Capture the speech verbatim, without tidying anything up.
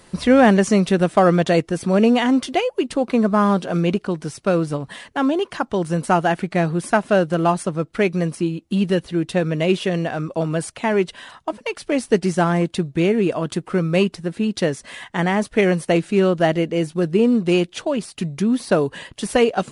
Through and listening to the Forum at eight this morning, and today we're talking about a medical disposal. Now, many couples in South Africa who suffer the loss of a pregnancy either through termination um, or miscarriage often express the desire to bury or to cremate the fetus. And as parents, they feel that it is within their choice to do so, to say a